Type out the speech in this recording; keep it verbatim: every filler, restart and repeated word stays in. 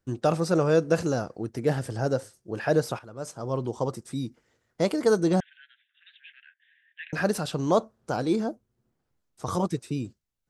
انت تعرف مثلا لو هي داخله واتجاهها في الهدف والحارس راح لمسها برضه وخبطت فيه، هي كده كده اتجاهها. الحارس عشان نط عليها فخبطت فيه.